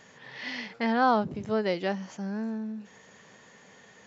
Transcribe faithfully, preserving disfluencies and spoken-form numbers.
and a lot of people they just uh